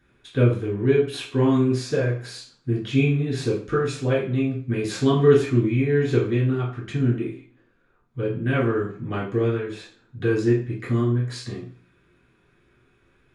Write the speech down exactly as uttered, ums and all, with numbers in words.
Of the rib-sprung sex, the genius of purse lightning may slumber through years of inopportunity, but never, my brothers, does it become extinct.